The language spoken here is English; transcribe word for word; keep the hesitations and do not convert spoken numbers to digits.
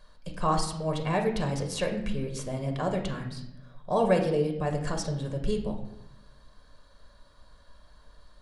It costs more to advertise at certain periods than at other times, all regulated by the customs of the people.